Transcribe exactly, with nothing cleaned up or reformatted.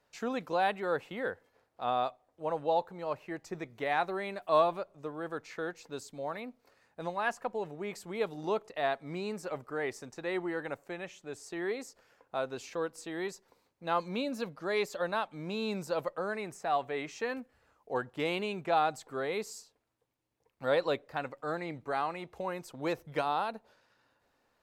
Truly glad you are here. I uh, want to welcome you all here to the gathering of the River Church this morning. In the last couple of weeks, we have looked at means of grace, and today we are going to finish this series, uh, this short series. Now, means of grace are not means of earning salvation or gaining God's grace, right? Like kind of earning brownie points with God.